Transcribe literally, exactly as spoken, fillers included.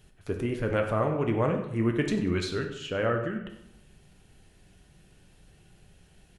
If the thief had not found what he wanted, he would continue his search, I argued.